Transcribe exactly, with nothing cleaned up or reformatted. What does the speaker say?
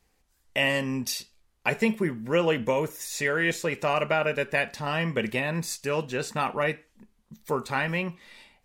And I think we really both seriously thought about it at that time, but again, still just not right for timing.